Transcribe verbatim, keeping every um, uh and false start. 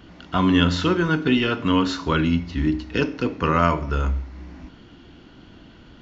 А мне особенно приятно вас хвалить, ведь это правда.